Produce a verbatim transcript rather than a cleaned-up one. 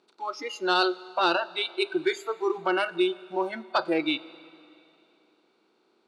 ਕੋਸ਼ਿਸ਼ ਨਾਲ ਭਾਰਤ ਦੀ ਇੱਕ ਵਿਸ਼ਵ ਗੁਰੂ ਬਣਨ ਦੀ ਮੁਹਿੰਮ ਭਖੇਗੀ।